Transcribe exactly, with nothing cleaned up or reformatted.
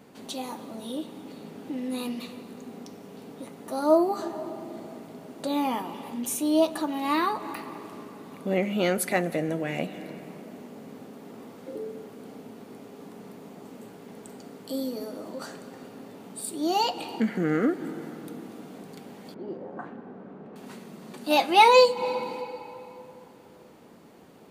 gently, and then you go down and see it coming out? Well, your hand's kind of in the way. Ew. See it? Mm-hmm. Ew. It really